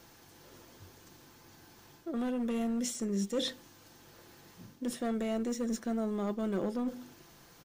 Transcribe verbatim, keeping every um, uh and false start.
Umarım beğenmişsinizdir. Lütfen beğendiyseniz kanalıma abone olun.